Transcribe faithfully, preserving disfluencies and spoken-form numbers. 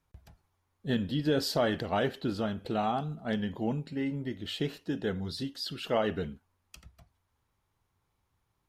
In dieser Zeit reifte sein Plan, eine grundlegende Geschichte der Musik zu schreiben.